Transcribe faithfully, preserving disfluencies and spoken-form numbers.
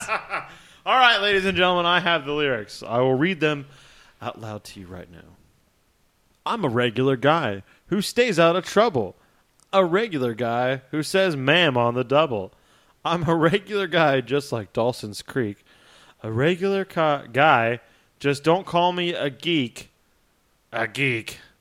All right, ladies and gentlemen, I have the lyrics. I will read them out loud to you right now. I'm a regular guy who stays out of trouble. A regular guy who says ma'am on the double. I'm a regular guy just like Dawson's Creek. A regular ca- guy, just don't call me a geek. A geek.